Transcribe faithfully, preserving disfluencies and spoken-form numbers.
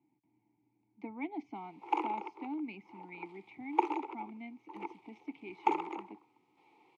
The Renaissance saw stonemasonry return to the prominence and sophistication of the